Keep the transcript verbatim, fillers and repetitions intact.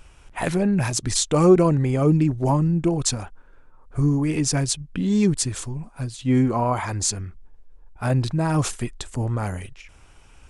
Heaven has bestowed on me only one daughter, who is as beautiful as you are handsome, and now fit for marriage.